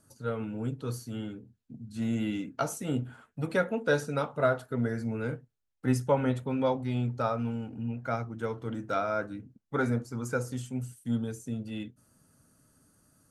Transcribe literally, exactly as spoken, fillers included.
Mostra muito assim de assim do que acontece na prática mesmo, né? Principalmente quando alguém está num, num cargo de autoridade. Por exemplo, se você assiste um filme assim de